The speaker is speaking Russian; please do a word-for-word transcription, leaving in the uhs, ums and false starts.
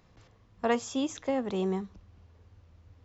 российское время